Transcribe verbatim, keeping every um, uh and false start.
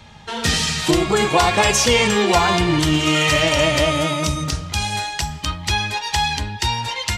富贵花开千万年。